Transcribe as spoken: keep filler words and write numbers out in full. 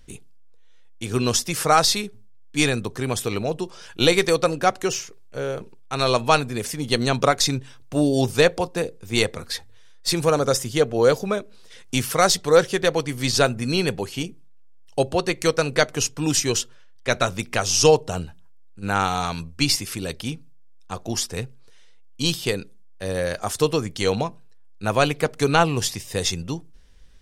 Η γνωστή φράση, πήρε το κρίμα στο λαιμό του, λέγεται όταν κάποιος ε, αναλαμβάνει την ευθύνη για μια πράξη που ουδέποτε διέπραξε. Σύμφωνα με τα στοιχεία που έχουμε, η φράση προέρχεται από τη Βυζαντινή εποχή, οπότε και όταν κάποιος πλούσιος καταδικαζόταν να μπει στη φυλακή, ακούστε, είχε ε, αυτό το δικαίωμα να βάλει κάποιον άλλο στη θέση του